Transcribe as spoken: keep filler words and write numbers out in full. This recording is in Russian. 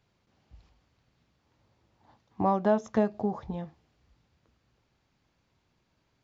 молдавская кухня